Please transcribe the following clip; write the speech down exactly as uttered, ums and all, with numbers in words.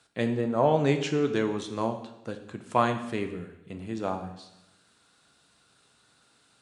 And in all nature there was naught that could find favor in his eyes.